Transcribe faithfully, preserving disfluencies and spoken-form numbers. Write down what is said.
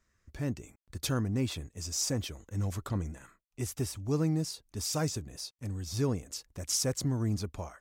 Pending, determination is essential in overcoming them. It's this willingness, decisiveness, and resilience that sets Marines apart.